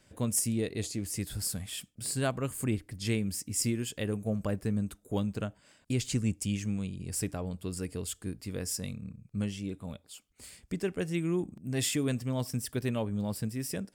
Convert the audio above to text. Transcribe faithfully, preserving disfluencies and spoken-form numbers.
acontecia este tipo de situações. Se já para referir que James e Sirius eram completamente contra este elitismo e aceitavam todos aqueles que tivessem magia com eles. Peter Pettigrew nasceu entre mil novecentos e cinquenta e nove e mil novecentos e sessenta,